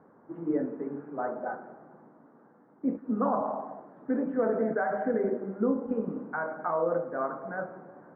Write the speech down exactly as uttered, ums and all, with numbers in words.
and things like that. It's not. Spirituality is actually looking at our darkness